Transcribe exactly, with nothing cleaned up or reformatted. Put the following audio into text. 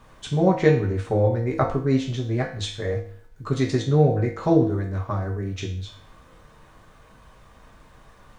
It's more generally form in the upper regions of the atmosphere because it is normally colder in the higher regions.